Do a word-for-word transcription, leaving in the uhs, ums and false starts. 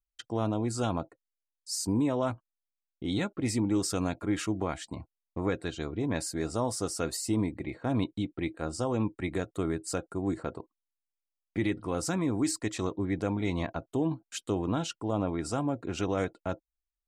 клановый замок. Смело. Я приземлился на крышу башни. В это же время связался со всеми грехами и приказал им приготовиться к выходу. Перед глазами выскочило уведомление о том, что в наш клановый замок желают от